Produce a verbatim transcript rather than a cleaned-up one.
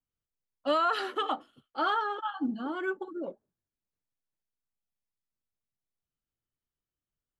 ああ、ああ、なるほど。